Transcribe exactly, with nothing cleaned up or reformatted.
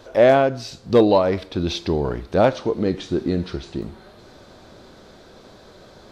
adds the life to the story. That's what makes it interesting.